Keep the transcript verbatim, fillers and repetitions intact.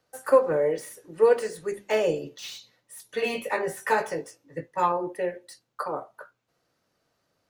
covers, rotted with age, split and scattered the powdered cork.